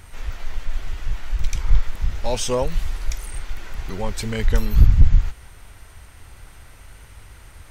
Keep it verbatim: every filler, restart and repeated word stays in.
Also, we want to make them